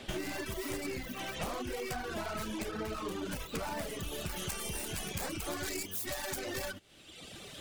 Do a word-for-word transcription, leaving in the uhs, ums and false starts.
All me along the road twice, and for each step